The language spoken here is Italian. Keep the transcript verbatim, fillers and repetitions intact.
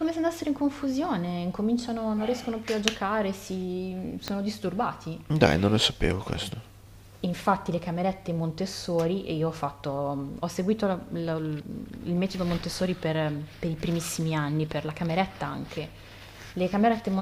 come se andassero in confusione, incominciano, non riescono più a giocare, si sono disturbati. Dai, non lo sapevo questo. Infatti le camerette Montessori, e io ho fatto, ho seguito la, la, il metodo Montessori per, per i primissimi anni, per la cameretta anche. Le camerette